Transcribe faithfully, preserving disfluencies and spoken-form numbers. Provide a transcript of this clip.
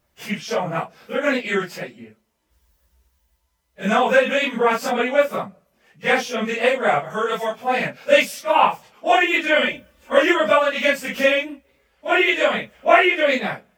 keep showing up. They're going to irritate you. And no, they, they even brought somebody with them. Geshem the Arab heard of our plan. They scoffed. What are you doing? Are you rebelling against the king? What are you doing? Why are you doing that?